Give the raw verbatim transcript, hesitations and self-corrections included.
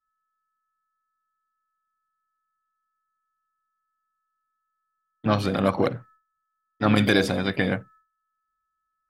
No sé, no lo jugué. No me interesa, no sé qué era.